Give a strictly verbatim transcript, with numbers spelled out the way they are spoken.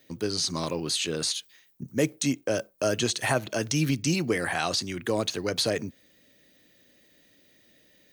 business model was just make D, uh, uh, just have a D V D warehouse, and you would go onto their website and